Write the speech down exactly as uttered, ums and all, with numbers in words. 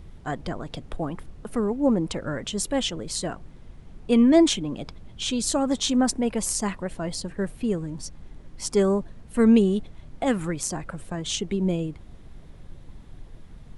A delicate point for a woman to urge, especially so. In mentioning it, she saw that she must make a sacrifice of her feelings. Still, for me, every sacrifice should be made.